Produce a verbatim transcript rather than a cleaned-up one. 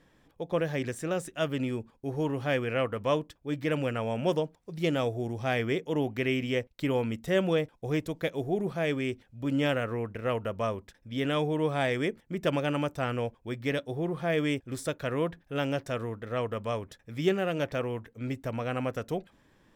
Ukore Haile Selassie Avenue, Uhuru Highway roundabout, uingira mwena wa motho, uthie na Uhuru Highway urungereirie kilomita imwe, uhituke Uhuru Highway Bunyara Road roundabout. Thie na Uhuru Highway mita magana matano, uingire Uhuru Highway Lusaka Road, Langata Road roundabout. Thie na Langata Road mita magana matatu,